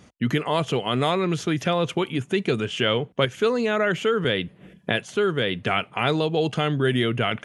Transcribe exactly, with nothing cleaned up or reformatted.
You can also anonymously tell us what you think of the show by filling out our survey at survey dot i love old time radio dot